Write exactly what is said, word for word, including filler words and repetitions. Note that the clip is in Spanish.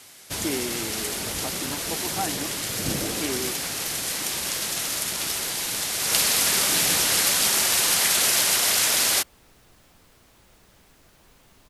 que hace unos pocos años que